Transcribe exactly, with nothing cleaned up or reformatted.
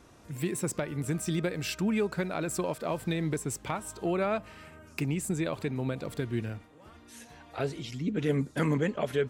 Wie ist das bei Ihnen? Sind Sie lieber im Studio, können alles so oft aufnehmen, bis es passt, oder genießen Sie auch den Moment auf der Bühne? Also ich liebe den Moment auf der